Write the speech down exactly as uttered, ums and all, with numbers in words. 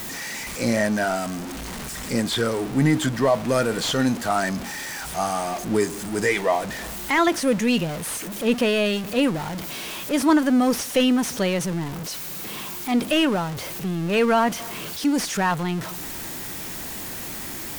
And, um, and so we need to draw blood at a certain time uh, with, with A-Rod. Alex Rodriguez, a k a. A-Rod, is one of the most famous players around. And A-Rod, being A-Rod, he was traveling